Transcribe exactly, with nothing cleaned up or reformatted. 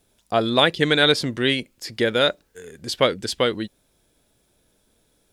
I like him and Alison Brie together, uh, despite despite what